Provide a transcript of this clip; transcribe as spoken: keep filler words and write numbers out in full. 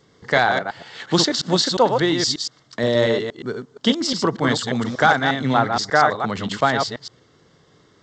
Cara, você, você talvez... É, quem se propõe a se comunicar, né, em larga escala, como a gente faz,